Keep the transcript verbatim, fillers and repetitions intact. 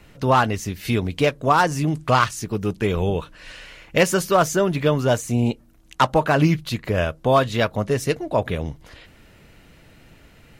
atuar nesse filme, que é quase um clássico do terror. Essa situação, digamos assim, apocalíptica pode acontecer com qualquer um.